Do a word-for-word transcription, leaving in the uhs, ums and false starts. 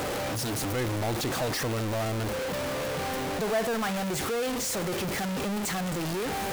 It's, it's a very multicultural environment. The weather in Miami is great, so they can come any time of the year.